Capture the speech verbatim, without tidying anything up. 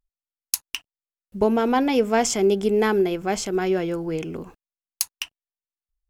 Boma ma Naivasha nigi nam Naivasha ma ywayo welo.